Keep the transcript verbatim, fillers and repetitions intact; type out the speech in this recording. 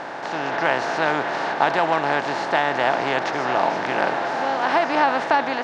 to the dress, so I don't want her to stand out here too long, you know. Well, I hope you have a fabulous